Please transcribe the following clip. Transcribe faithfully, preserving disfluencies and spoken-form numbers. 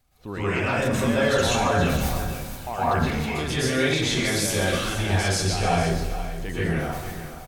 Three. Three. And from there it's hardening. Hardening. Hardening. He has that he has his guy figured out.